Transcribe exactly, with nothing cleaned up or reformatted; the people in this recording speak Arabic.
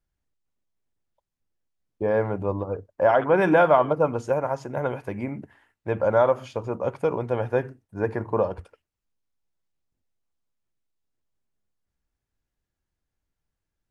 جامد والله، عجباني اللعبة عامة، بس احنا حاسس ان احنا محتاجين نبقى نعرف الشخصيات اكتر، وانت محتاج تذاكر كرة اكتر.